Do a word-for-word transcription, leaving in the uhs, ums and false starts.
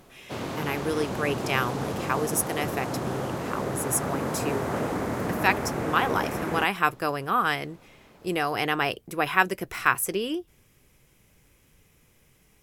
and I really break down, like, how is this going to affect me? How is this going to affect my life and what I have going on? You know, and am I, do I have the capacity